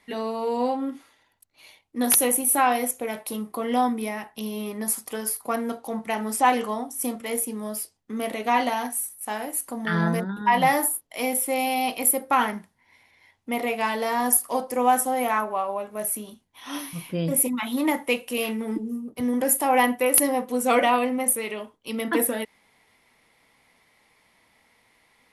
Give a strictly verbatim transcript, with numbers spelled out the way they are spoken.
Lo, no sé si sabes, pero aquí en Colombia eh, nosotros cuando compramos algo siempre decimos, me regalas, ¿sabes? Como me Ah, regalas ese, ese pan, me regalas otro vaso de agua o algo así. ok. Pues imagínate que en un, en un restaurante se me puso bravo el mesero y me empezó a decir,